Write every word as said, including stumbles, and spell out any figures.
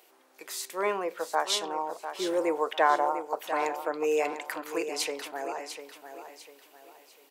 Extremely professional. He really worked out a, a plan for me and completely changed my life.